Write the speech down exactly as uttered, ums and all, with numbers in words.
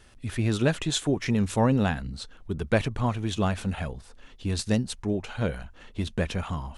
If he has left his fortune in foreign lands, with the better part of his life and health, he has thence brought her, his better half.